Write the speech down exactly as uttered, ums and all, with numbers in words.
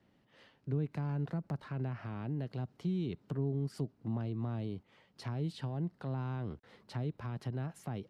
โดยการรับประทานอาหารนะครับที่ปรุงสุกใหม่ๆใช้ช้อนกลางใช้ภาชนะใส่